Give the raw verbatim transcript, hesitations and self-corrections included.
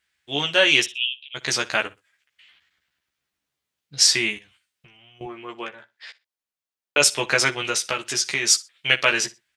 Segunda y esta última que sacaron. Sí, muy, muy buena. Las pocas segundas partes que es me parece